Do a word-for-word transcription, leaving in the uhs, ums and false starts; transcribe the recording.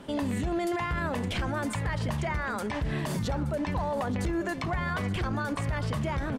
Zooming round, come on, smash it down. Jump and fall onto the ground, come on, smash it down.